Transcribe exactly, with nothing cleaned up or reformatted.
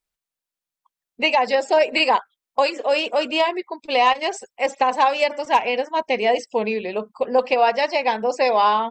Diga, yo soy, diga, hoy, hoy, hoy día de mi cumpleaños estás abierto, o sea, eres materia disponible. Lo, co- lo que vaya llegando se va,